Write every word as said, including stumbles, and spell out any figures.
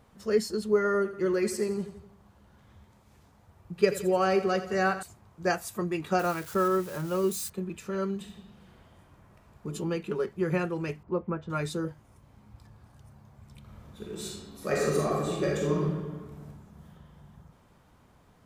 places where your lacing gets wide like that, that's from being cut on a curve, and those can be trimmed, which will make your, your handle make look much nicer. So just slice those off as you get to them.